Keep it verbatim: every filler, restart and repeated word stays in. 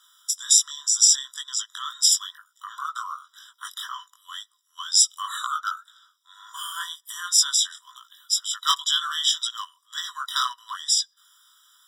This means the same thing as a gunslinger, a murderer. A cowboy was a herder. My ancestors, well not ancestors, a couple generations ago, they were cowboys.